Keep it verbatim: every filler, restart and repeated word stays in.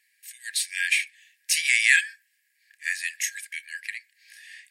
forward slash T A M, as in Truth About Marketing.